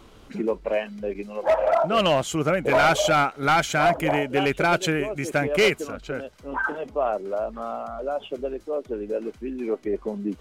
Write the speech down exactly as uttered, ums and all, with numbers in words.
chi lo prende, chi non lo prende. No, no, assolutamente, però, lascia, lascia anche de, delle lascia tracce delle di stanchezza. Non, cioè. se ne, non se ne parla, ma lascia delle cose a livello fisico che condiz-